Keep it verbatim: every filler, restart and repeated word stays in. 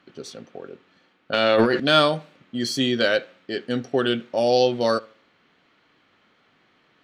it just imported. Uh, right now, you see that it imported all of our